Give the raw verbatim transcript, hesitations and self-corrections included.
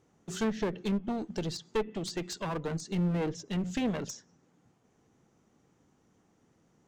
differentiate into the respective sex organs in males and females.